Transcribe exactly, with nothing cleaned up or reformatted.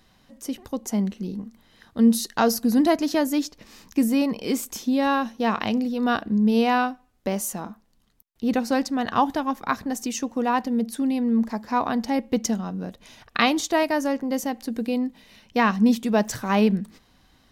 siebzig Prozent liegen. Und aus gesundheitlicher Sicht gesehen ist hier ja eigentlich immer mehr besser. Jedoch sollte man auch darauf achten, dass die Schokolade mit zunehmendem Kakaoanteil bitterer wird. Einsteiger sollten deshalb zu Beginn ja nicht übertreiben.